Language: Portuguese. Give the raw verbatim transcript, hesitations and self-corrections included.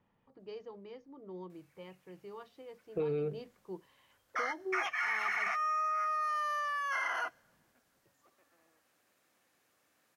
português é o mesmo nome, Tetras. Eu achei assim uhum. magnífico como a, a